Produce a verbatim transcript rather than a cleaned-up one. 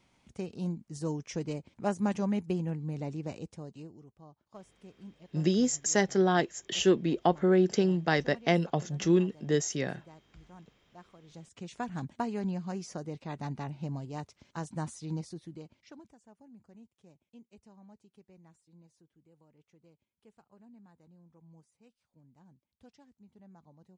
این زوج شده و از مجامع بین المللی و اتحادیه اروپا خواست که این These satellites should be operating by the end of June this year. و خارج از کشور هم بیانیه‌هایی صادر کردن در حمایت از نسرین ستوده. شما تصور می‌کنید که این اتهاماتی که به نسرین ستوده وارد شده که فعالان مدنی اون رو مضحک خوندن تا چه حد میتونه مقامات